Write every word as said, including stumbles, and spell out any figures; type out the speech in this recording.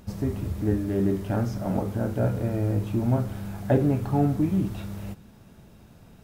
للكانس أو كذا تيومر عندنا كومبليت